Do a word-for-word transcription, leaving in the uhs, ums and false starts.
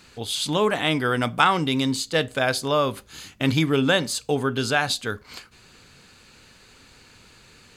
slow to anger and abounding in steadfast love, and he relents over disaster.